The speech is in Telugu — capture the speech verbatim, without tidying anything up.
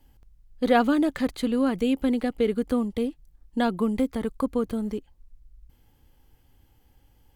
రవాణా ఖర్చులు అదేపనిగా పెరుగుతూంటే నా గుండె తరుక్కుపోతోంది.